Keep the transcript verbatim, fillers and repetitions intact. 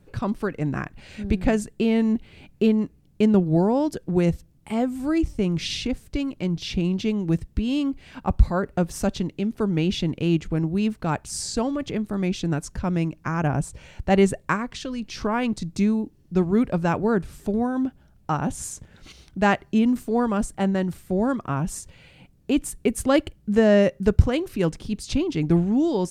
comfort in that, mm. because in in in the world with everything shifting and changing, with being a part of such an information age, when we've got so much information that's coming at us that is actually trying to do the root of that word, form us, that inform us and then form us. It's it's like the the playing field keeps changing. The rules